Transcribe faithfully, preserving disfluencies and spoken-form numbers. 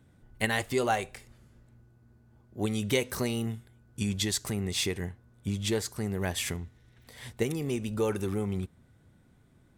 And I feel like when you get clean, you just clean the shitter. You just clean the restroom. Then you maybe go to the room and you